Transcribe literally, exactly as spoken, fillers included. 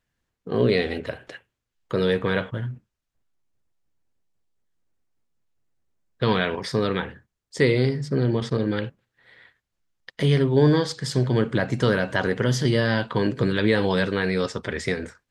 Uy, a mí me encanta. Cuando voy a comer afuera, como el almuerzo normal. Sí, es un almuerzo normal. Hay algunos que son como el platito de la tarde, pero eso ya con, con la vida moderna han ido desapareciendo.